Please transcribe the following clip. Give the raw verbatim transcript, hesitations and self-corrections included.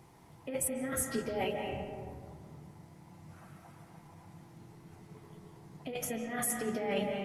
It's a nasty day. It's a nasty day.